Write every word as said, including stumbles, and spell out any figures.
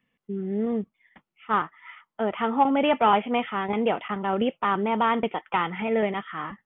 อืมค่ะเออทางห้องไม่เรียบร้อยใช่ไหมคะงั้นเดี๋ยวทางเรารีบตามแม่บ้านไปจัดการให้เลยนะคะ